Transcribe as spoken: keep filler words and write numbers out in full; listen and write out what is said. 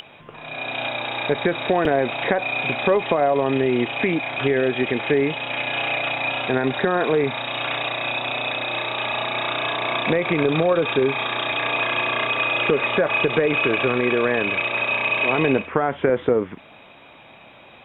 At this point, I've cut the profile on the feet here, as you can see, and I'm currently making the mortises to accept the bases on either end. Well, I'm in the process of